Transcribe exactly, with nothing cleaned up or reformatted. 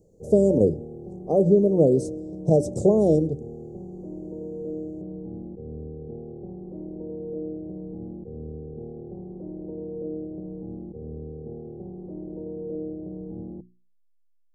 family. Our human race has climbed